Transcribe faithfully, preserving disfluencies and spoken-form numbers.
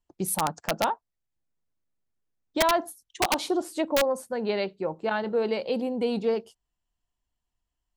bir saat kadar. Ya çok aşırı sıcak olmasına gerek yok. Yani böyle elin değecek,